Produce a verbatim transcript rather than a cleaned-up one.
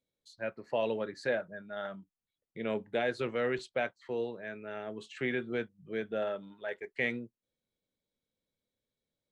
had to follow what he said. And, um, you know, guys are very respectful, and uh, I was treated with, with um, like a king.